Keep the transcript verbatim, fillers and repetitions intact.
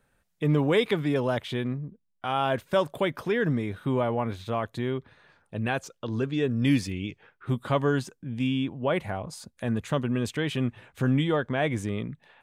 In the wake of the election, uh, it felt quite clear to me who I wanted to talk to, and that's Olivia Nuzzi, who covers the White House and the Trump administration for New York Magazine.